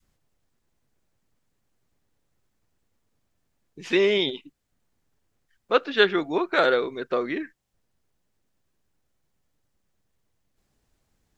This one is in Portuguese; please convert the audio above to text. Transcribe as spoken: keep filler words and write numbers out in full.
Sim. Mas tu já jogou, cara, o Metal Gear?